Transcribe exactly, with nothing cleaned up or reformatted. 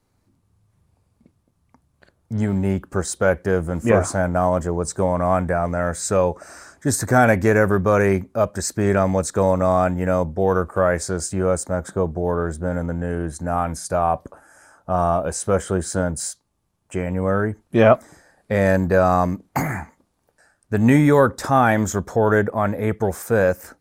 unique perspective and firsthand yeah. knowledge of what's going on down there. So just to kind of get everybody up to speed on what's going on, you know, border crisis, U S Mexico border has been in the news nonstop, uh, especially since January. Yeah. And um, the New York Times reported on April fifth